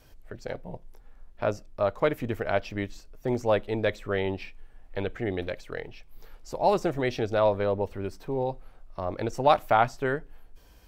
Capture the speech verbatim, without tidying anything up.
for example, has uh, quite a few different attributes, things like index range and the premium index range. So all this information is now available through this tool, um, and it's a lot faster